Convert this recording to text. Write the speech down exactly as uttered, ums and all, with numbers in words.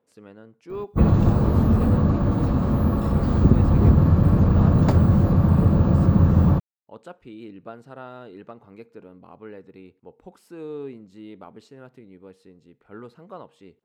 쓰면은 쭉 어차피 일반 사람 일반 관객들은 마블 애들이 뭐 폭스인지 마블 시네마틱 유니버스인지 별로 상관없이